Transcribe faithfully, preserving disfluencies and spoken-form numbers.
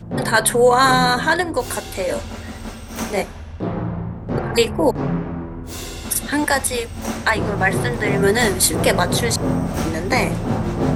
다 좋아하는 것 같아요. 네. 그리고 한 가지 아 이걸 말씀드리면은 쉽게 맞출 수 있는데